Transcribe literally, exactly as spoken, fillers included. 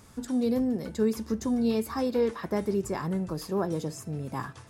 총리는 조이스 부총리의 사의를 받아들이지 않은 것으로 알려졌습니다.